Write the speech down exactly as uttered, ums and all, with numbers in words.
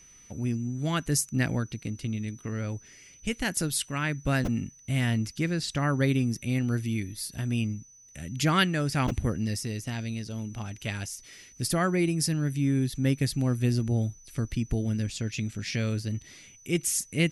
We want this network to continue to grow. Hit that subscribe button and give us star ratings and reviews. I mean, John knows how important this is, having his own podcast. The star ratings and reviews make us more visible for people when they're searching for shows, and it's it's